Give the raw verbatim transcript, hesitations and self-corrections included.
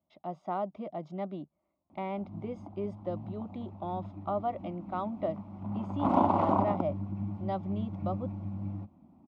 असाध्य अजनबी and this is the beauty of our encounter. इसी में यात्रा है। नवनीत बहुत